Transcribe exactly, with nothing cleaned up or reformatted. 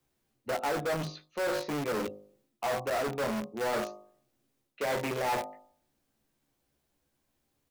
The album's first single of the album was "Cadillac".